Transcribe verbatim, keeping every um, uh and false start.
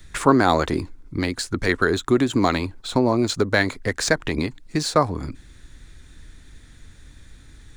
Formality makes the paper as good as money so long as the bank accepting it is solvent.